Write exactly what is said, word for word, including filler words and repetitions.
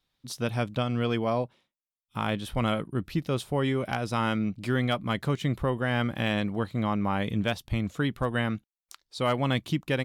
that have done really well. I just want to repeat those for you as I'm gearing up my coaching program and working on my Invest Pain Free program. So I want to keep getting